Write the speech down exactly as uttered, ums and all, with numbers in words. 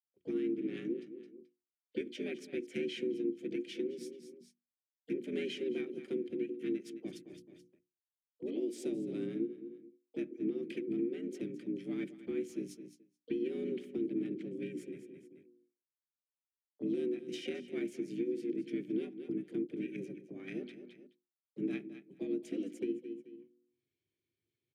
Supply and demand, future expectations and predictions, information about the company and its prospects. We'll also learn that market momentum can drive prices beyond fundamental reasoning. We'll learn that the share price is usually driven up when a company is acquired, and that volatility